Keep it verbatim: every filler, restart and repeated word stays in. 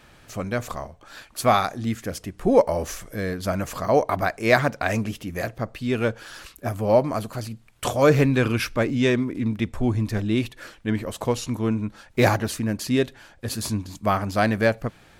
von der Frau. Zwar lief das Depot auf äh, seine Frau, aber er hat eigentlich die Wertpapiere erworben, also quasi treuhänderisch bei ihr im, im Depot hinterlegt, nämlich aus Kostengründen. Er hat es finanziert, es ist ein, waren seine Wertpapiere.